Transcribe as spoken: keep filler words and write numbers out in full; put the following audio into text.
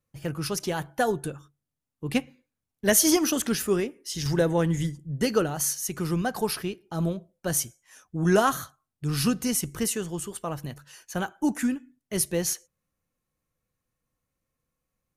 quelque chose qui est à ta hauteur. Ok ? La sixième chose que je ferais, si je voulais avoir une vie dégueulasse, c'est que je m'accrocherais à mon passé. Ou l'art de jeter ses précieuses ressources par la fenêtre. Ça n'a aucune espèce